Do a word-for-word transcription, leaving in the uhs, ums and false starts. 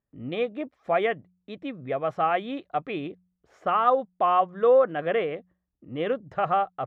Negib Fayad इति व्यवसायी अपि साव् पाव्लो नगरे निरुद्धः अभवत्।